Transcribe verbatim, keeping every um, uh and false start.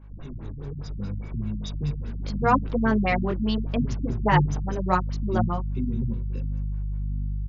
To drop down there would mean instant death on the rocks below.